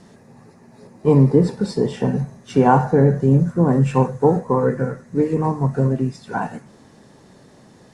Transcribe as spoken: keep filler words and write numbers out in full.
In this position, she authored the influential Bolt Corridor regional mobility strategy.